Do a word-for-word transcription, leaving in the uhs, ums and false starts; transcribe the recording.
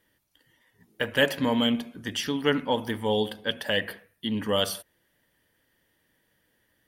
At that moment, the Children of the Vault attack Indra's